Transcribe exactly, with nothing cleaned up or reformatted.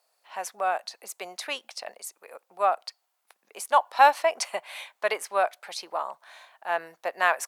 has worked, it's been tweaked and it's worked. It's not perfect, but it's worked pretty well. Um, but now it's